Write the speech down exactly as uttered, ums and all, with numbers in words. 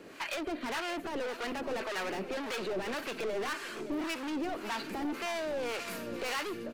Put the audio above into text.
Este jarabe luego cuenta con la colaboración de Giovanotti, que le da un ritmillo bastante pegadizo.